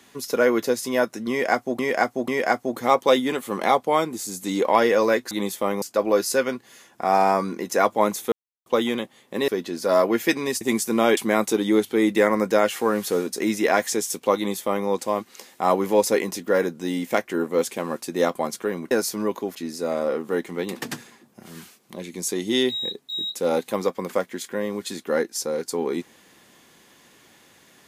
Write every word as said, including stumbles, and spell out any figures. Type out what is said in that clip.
Today we're testing out the new Apple new Apple new Apple CarPlay unit from Alpine. This is the I L X in his phone double oh seven. Um, it's Alpine's first CarPlay unit, and it features uh, we're fitting this things the note mounted a U S B down on the dash for him, so it's easy access to plug in his phone all the time. Uh, we've also integrated the factory reverse camera to the Alpine screen, which has some real cool features, uh, very convenient. Um, as you can see here, it, it uh, comes up on the factory screen, which is great. So it's all easy.